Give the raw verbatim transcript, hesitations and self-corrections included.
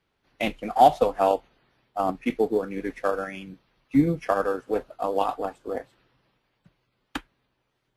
and can also help um, people who are new to chartering do charters with a lot less risk.